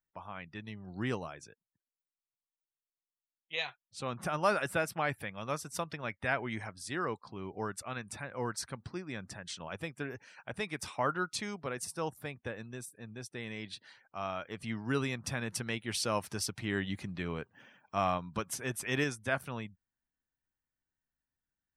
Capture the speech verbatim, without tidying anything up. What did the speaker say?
behind, didn't even realize it. Yeah. So unless that's my thing, unless it's something like that where you have zero clue, or it's uninten- or it's completely intentional. I think that I think it's harder to, but I still think that in this in this day and age, uh, if you really intended to make yourself disappear, you can do it. Um, but it's it is definitely